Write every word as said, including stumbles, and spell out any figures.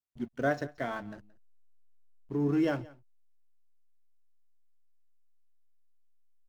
หยุดราชการนะรู้หรือยัง